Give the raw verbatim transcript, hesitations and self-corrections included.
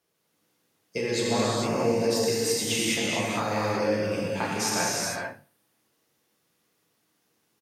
It is one of the oldest institutions of higher learning in Pakistan.